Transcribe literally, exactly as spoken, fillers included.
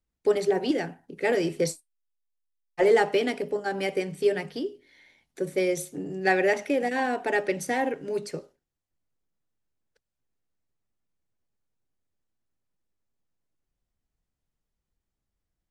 pones la vida. Y claro, dices, ¿vale la pena que pongan mi atención aquí? Entonces, la verdad es que da para pensar mucho.